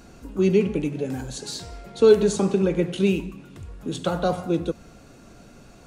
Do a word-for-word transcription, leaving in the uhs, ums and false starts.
we need pedigree analysis. So it is something like a tree. You start off with